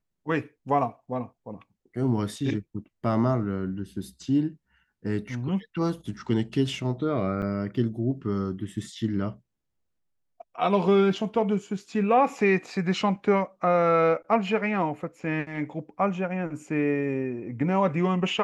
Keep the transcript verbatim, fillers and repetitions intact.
Oui, voilà, voilà, voilà. Ok, moi aussi, Et, j'écoute pas mal euh, de ce style. Et tu connais, mhm. toi, tu tu connais quel chanteur, euh, quel groupe euh, de ce style-là? Alors, euh, les chanteurs de ce style-là, c'est c'est des chanteurs euh, algériens, en fait. C'est un groupe algérien. C'est Gnawa Diouane